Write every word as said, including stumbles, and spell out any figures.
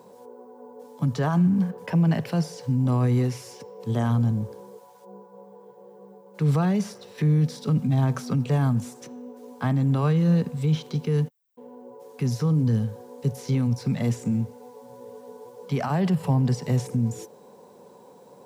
Und dann kann man etwas Neues lernen. Du weißt, fühlst und merkst und lernst eine neue, wichtige, gesunde Beziehung zum Essen. Die alte Form des Essens